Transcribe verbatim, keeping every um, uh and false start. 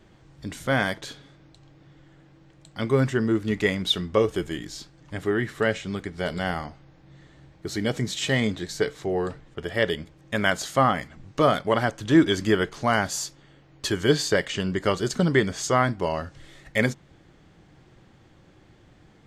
In fact, I'm going to remove new games from both of these. And if we refresh and look at that now, you'll see nothing's changed except for, for the heading. And that's fine. But what I have to do is give a class to this section because it's going to be in the sidebar. And it's